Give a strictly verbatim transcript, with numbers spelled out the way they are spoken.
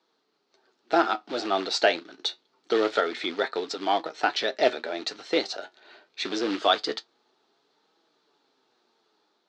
That was an understatement. There are very few records of Margaret Thatcher ever going to the theatre. She was invited